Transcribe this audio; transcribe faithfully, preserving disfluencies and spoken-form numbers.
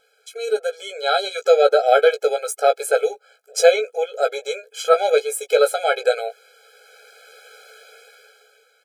ಕಾಶ್ಮೀರದಲ್ಲಿ ನ್ಯಾಯಯುತವಾದ ಆಡಳಿತವನ್ನು ಸ್ಥಾಪಿಸಲು ಝೈನ್ ಉಲ್ ಅಬಿದಿನ್ ಶ್ರಮವಹಿಸಿ ಕೆಲಸ ಮಾಡಿದನು.